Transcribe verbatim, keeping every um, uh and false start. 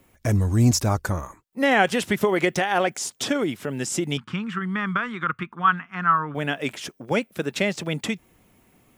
at marines dot com. Now, just before we get to Alex Toohey from the Sydney Kings, remember, you've got to pick one N R L winner each week for the chance to win two